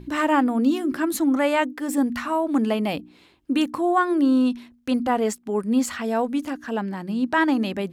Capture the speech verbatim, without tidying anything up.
भारा न'नि ओंखाम संग्राया गोजोनथाव मोनलायनाय, बेखौ आंनि पिन्टारेस्ट ब'र्डनि सायाव बिथा खालामनानै बानायनाय बायदि!